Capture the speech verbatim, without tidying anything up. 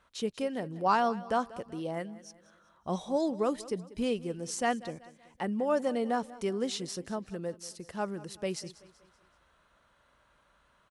chicken and wild duck at the ends, a whole roasted pig in the center, and more than enough delicious accompaniments to cover the spaces.